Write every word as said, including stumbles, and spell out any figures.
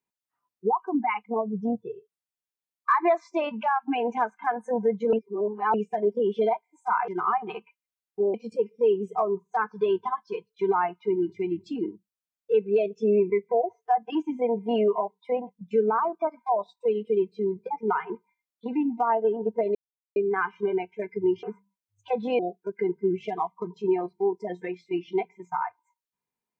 Welcome back to all the details. Abia state government has cancelled the July sanitation exercise in I N E C to take place on Saturday, thirtieth July twenty twenty-two. A B N T V reports that this is in view of July thirty-first twenty twenty-two deadline given by the Independent National Electoral Commission scheduled for conclusion of continuous voters registration exercise.